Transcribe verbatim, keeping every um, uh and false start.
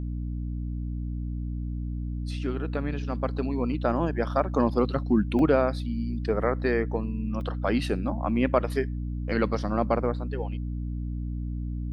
Sí, yo creo que también es una parte muy bonita, ¿no? De viajar, conocer otras culturas y integrarte con otros países, ¿no? A mí me parece, en lo personal, una parte bastante bonita.